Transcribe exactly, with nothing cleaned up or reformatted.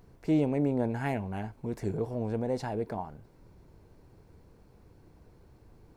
พี่ยังไม่มีเงินให้หรอกนะมือถือก็คงจะไม่ได้ใช้ไปก่อน